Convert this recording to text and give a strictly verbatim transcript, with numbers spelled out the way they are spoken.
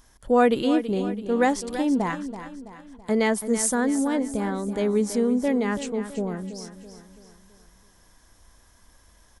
Toward evening the rest came back, and as the sun went down they resumed their natural forms.